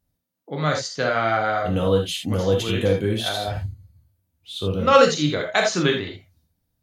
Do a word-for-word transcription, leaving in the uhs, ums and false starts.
almost uh, a knowledge knowledge ego boost, uh, sort of knowledge ego. Absolutely,